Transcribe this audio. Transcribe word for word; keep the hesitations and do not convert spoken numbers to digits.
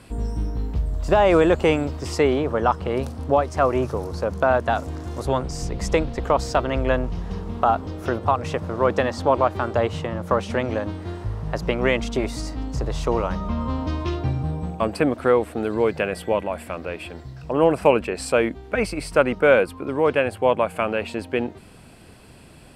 Today we're looking to see, if we're lucky, white-tailed eagles, a bird that was once extinct across southern England, but through the partnership of Roy Dennis Wildlife Foundation and Forestry England has been reintroduced to the shoreline. I'm Tim McCrill from the Roy Dennis Wildlife Foundation. I'm an ornithologist, so basically study birds, but the Roy Dennis Wildlife Foundation has been